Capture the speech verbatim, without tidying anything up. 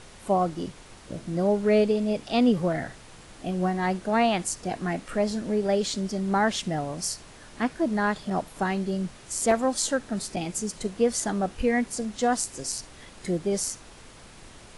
foggy, with no red in it anywhere, and when I glanced at my present relations in Marshmallows, I could not help finding several circumstances to give some appearance of justice to this